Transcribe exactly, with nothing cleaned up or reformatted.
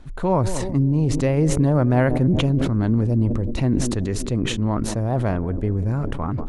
Of course, in these days, no American gentleman with any pretense to distinction whatsoever would be without one.